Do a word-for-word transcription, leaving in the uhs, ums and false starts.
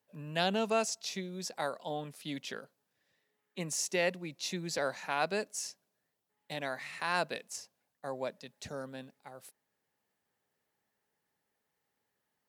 None of us choose our own future. Instead, we choose our habits, and our habits are what determine our future.